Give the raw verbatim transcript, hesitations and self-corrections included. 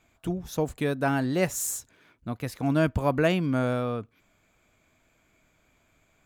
tout, sauf que dans l'Est. Donc, est-ce qu'on a un problème... Euh,